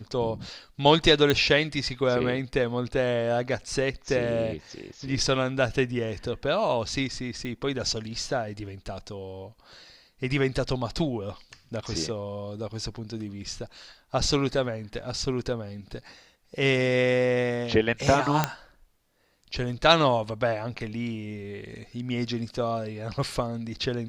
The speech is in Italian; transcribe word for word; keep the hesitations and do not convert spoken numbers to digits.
Molto, molti adolescenti Sì, sicuramente, molte ragazzette sì, sì, gli sì. sono andate dietro, però sì, sì, sì, poi da solista è diventato, è diventato maturo da Sì. questo, da questo punto di vista. Assolutamente, assolutamente. E, e Celentano? ah, Celentano, vabbè, anche lì i miei genitori erano fan di Celentano.